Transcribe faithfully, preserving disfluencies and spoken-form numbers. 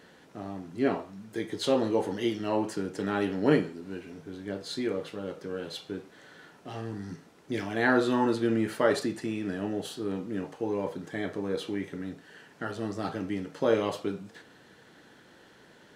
um, you know, they could suddenly go from eight and oh to, to not even winning the division because you got the Seahawks right up their ass. But, um, you know, and Arizona is going to be a feisty team. They almost, uh, you know, pulled it off in Tampa last week. I mean, Arizona's not going to be in the playoffs, but